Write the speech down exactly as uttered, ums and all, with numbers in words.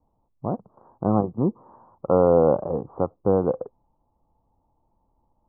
Ouais, un an et demi. Euh, elle s'appelle